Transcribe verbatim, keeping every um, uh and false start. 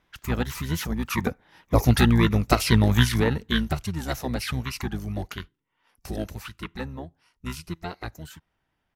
puis rediffusés sur YouTube. Leur contenu est donc partiellement visuel et une partie des informations risque de vous manquer. Pour en profiter pleinement, n'hésitez pas à consulter